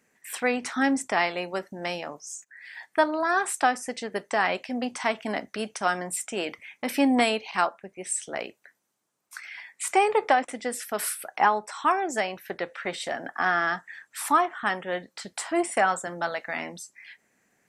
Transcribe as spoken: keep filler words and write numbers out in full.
three times daily with meals. The last dosage of the day can be taken at bedtime instead if you need help with your sleep. Standard dosages for L-tyrosine for depression are five hundred to two thousand milligrams